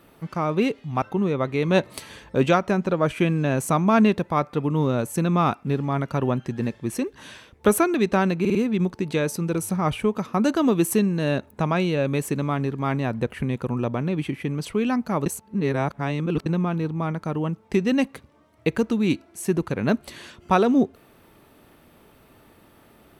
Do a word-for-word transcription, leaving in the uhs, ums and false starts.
ලංකාවේ මත්කුණු ඒ වගේම ජාත්‍යන්තර වශයෙන් සම්මානයට පාත්‍ර වුණු සිනමා නිර්මාණකරුවන් තිදෙනෙක් විසින් ප්‍රසන්න විතානගේ විමුක්ති ජයසුන්දර සහ අශෝක හඳගම විසින් තමයි මේ සිනමා නිර්මාණය අධ්‍යක්ෂණය කරනු ලබන්නේ. විශේෂයෙන්ම ශ්‍රී ලංකාවේ නිරාකායම සිනමා නිර්මාණකරුවන් තිදෙනෙක් එකතු වී සිදු කරන පළමු